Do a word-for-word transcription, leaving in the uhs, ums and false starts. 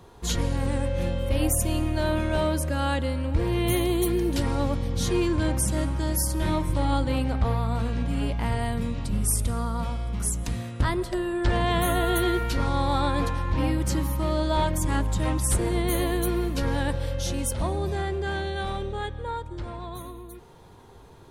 Chair facing the rose garden window, she looks at the snow falling on the empty stalks, and her red blonde, beautiful locks have turned silver. She's old and alone, but not long.